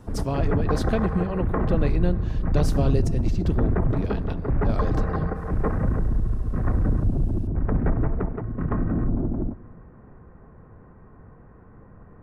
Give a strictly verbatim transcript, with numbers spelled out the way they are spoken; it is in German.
Zwar, das kann ich mich auch noch gut daran erinnern, das war letztendlich die Drohung, die einen dann ereilte. Ne?